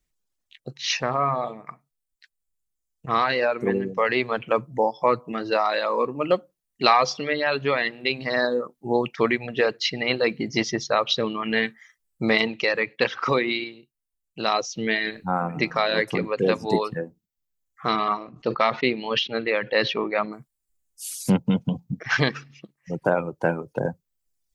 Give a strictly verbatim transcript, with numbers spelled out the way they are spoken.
अच्छा। हाँ यार, तो मैंने पढ़ी, मतलब बहुत मजा आया। और मतलब लास्ट में यार जो एंडिंग है वो थोड़ी मुझे अच्छी नहीं लगी, जिस हिसाब से उन्होंने मेन कैरेक्टर को ही लास्ट में हाँ, वो दिखाया कि थोड़ी मतलब वो। ट्रेजिक है। हाँ, तो काफी इमोशनली अटैच हो गया मैं। होता है, होता है, होता है।